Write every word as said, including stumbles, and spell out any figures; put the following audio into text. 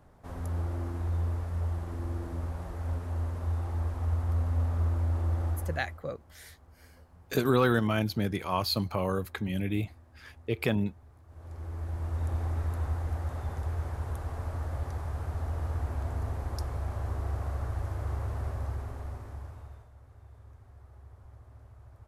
To that quote. It really reminds me of the awesome power of community. It can